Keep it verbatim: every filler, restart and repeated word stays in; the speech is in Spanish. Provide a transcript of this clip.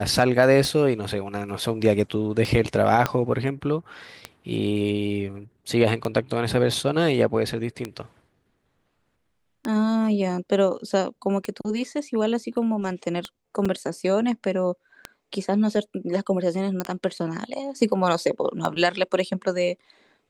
salga de eso y no sé, una, no sé, un día que tú dejes el trabajo, por ejemplo, y sigas en contacto con esa persona y ya puede ser distinto. Ah, ya, pero, o sea, como que tú dices, igual así como mantener conversaciones, pero quizás no hacer las conversaciones no tan personales, así como, no sé, por no hablarles, por ejemplo, de